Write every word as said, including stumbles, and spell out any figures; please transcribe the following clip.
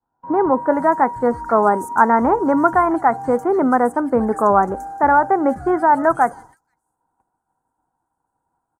ముక్కలుగా కట్ చేసుకోవాలి. అలానే నిమ్మకాయని కట్ చేసి నిమ్మరసం పిండుకోవాలి. తర్వాత మిక్సీ జార్లో కట్